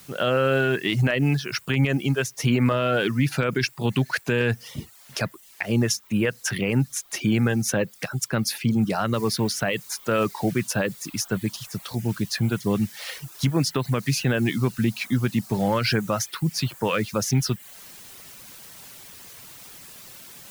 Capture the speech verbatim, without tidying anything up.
äh, hineinspringen in das Thema refurbished Produkte. Ich glaube, eines der Trendthemen seit ganz, ganz vielen Jahren, aber so seit der Covid-Zeit ist da wirklich der Turbo gezündet worden. Gib uns doch mal ein bisschen einen Überblick über die Branche. Was tut sich bei euch? Was sind so